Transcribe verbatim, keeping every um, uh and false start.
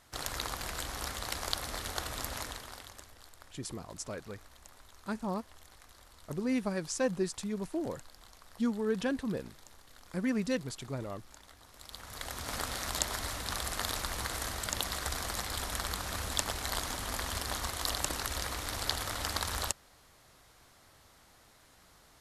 She smiled slightly. I thought. I believe I have said this to you before. You were a gentleman. I really did, Mister Glenarm.